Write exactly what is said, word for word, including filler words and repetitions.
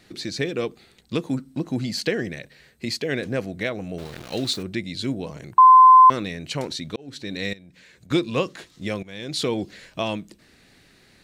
His head up. Look who look who he's staring at. He's staring at Neville Gallimore and Osa Odighizuwa and and Chauncey Golston. And good luck, young man. So um,